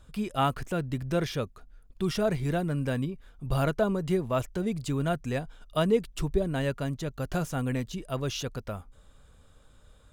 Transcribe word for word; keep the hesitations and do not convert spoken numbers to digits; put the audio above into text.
की आंखचा दिग्दर्शक तुषार हिरानंदानी भारतामध्ये वास्तविक जीवनातल्या अनेक छुप्या नायकांच्या कथा सांगण्याची आवश्यकता